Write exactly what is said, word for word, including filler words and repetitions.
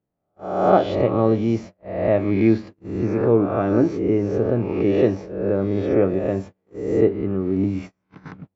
Such technologies have reduced physical requirements in certain locations, the Ministry of Defence said in a release.